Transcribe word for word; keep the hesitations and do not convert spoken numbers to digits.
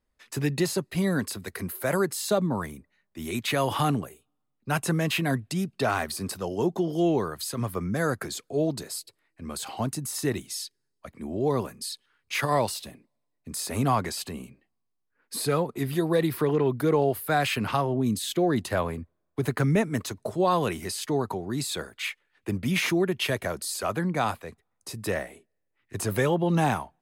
to the disappearance of the Confederate submarine, the H L Hunley, not to mention our deep dives into the local lore of some of America's oldest and most haunted cities, like New Orleans, Charleston, and Saint Augustine. So, if you're ready for a little good old-fashioned Halloween storytelling with a commitment to quality historical research, then be sure to check out Southern Gothic today. It's available now